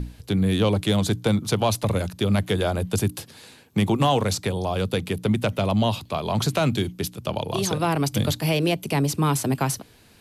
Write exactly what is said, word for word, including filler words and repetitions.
niin jollakin on sitten se vastareaktio näköjään, että sitten niin kuin naureskellaan jotenkin, että mitä täällä mahtaillaan. Onko se tämän tyyppistä tavallaan? Ihan se? varmasti, niin. Koska hei, miettikää missä maassa me kasvamme.